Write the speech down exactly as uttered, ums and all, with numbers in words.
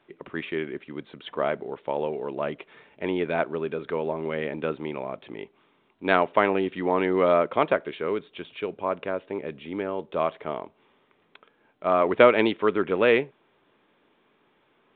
appreciate it if you would subscribe or follow or like. Any of that really does go a long way and does mean a lot to me. Now, finally, if you want to uh, contact the show, it's just chillpodcasting at gmail dot com. Uh, without any further delay,